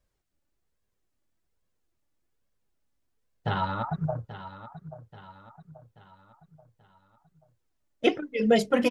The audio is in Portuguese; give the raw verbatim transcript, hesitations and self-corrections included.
Tá, tá, tá, tá, tá. E por, mas por que